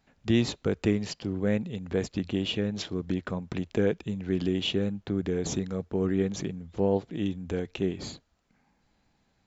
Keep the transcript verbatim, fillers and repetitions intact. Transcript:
This pertains to when investigations will be completed in relation to the Singaporeans involved in the case.